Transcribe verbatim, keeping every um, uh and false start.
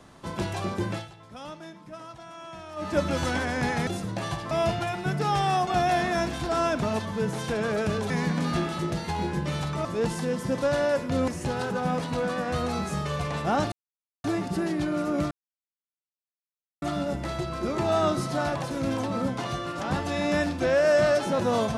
Come and come out of the rain. Open the doorway and climb up the stairs. This is the bedroom. We said our prayers. I'll drink to you. The rose tattoo and the invisible